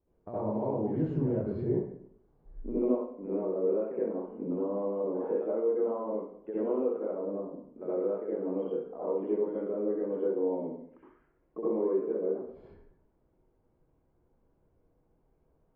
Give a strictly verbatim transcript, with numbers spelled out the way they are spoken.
Abogado, ¿vives en una prisión? No, no, la verdad es que no. No, es algo que no, que no lo esperaba, no. La verdad es que no, no sé. Aún sigo pensando que no sé cómo, cómo lo hice, vaya.